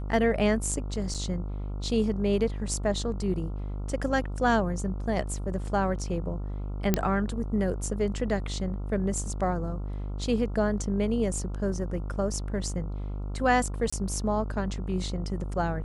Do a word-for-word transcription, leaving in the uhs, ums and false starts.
At her aunt's suggestion, she had made it her special duty to collect flowers and plants for the flower table, and armed with notes of introduction from Missus Barlow, she had gone to many a supposedly close person to ask for some small contribution to the flower